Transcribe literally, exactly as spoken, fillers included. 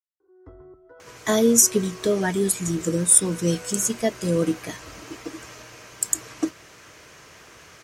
Ha escrito varios libros sobre física teórica.